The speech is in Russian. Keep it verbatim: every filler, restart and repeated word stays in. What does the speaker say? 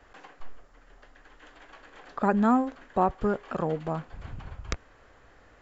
канал папы роба